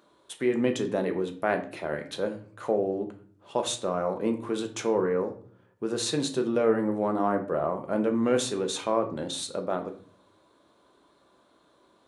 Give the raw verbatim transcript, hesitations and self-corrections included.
So we admitted that it was bad character, cold, hostile, inquisitorial, with a sinister lowering of one eyebrow and a merciless hardness about the